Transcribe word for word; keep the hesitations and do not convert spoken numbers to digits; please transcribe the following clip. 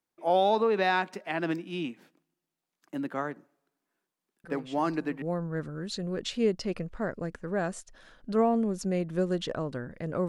all the way back to Adam and Eve in the garden. They wandered the warm rivers in which he had taken part like the rest, Dron was made village elder and over